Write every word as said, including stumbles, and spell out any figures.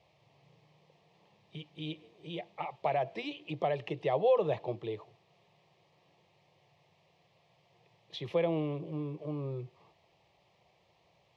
Y, y, y a, para ti y para el que te aborda es complejo. Si fuera un, un, un